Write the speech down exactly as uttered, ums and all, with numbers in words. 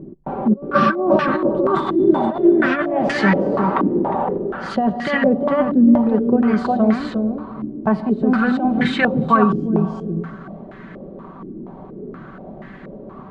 Certains peut-être nous le connaissons parce qu'ils sont venus plusieurs fois ici.